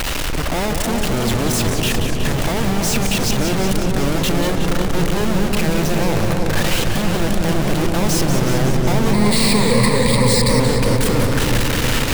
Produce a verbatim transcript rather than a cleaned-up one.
All thinking is research, and all research is living, original, and him who carries it all. Even if anybody else is around, all of you share what you're still looking for.